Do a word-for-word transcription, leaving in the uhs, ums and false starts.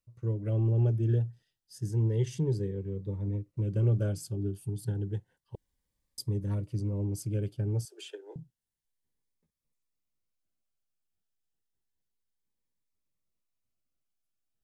programlama dili sizin ne işinize yarıyordu? Hani neden o ders alıyorsunuz? Yani bir mıydı herkesin alması gereken nasıl bir şey bu?